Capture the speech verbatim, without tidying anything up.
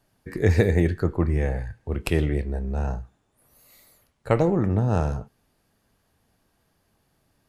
இருக்கக்கூடிய ஒரு கேள்வி என்னன்னா, கடவுள்னா